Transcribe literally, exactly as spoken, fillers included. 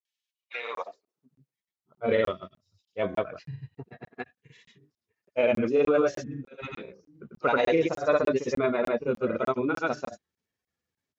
अरे वाह! अरे वाह! क्या बात है। अ, मुझे तो वैसे पढ़ाई के साथ-साथ जैसे मैं मैं मैं तो पढ़ता हूँ ना